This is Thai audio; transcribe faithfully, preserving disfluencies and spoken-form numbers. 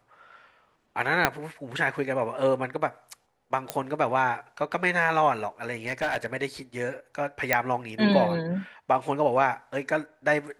อันนั้นอ่ะผู้ผู้ชายคุยกันแบบว่าเออมันก็แบบบางคนก็แบบว่าก็ก็ไม่น่ารอดหรอกอะไรเงี้ยก็อาจจะไม่ได้คิดเยอะก็พยายามลองหนีอืดูก่อนมบางคนก็บอกว่าเอ้ยก็ได้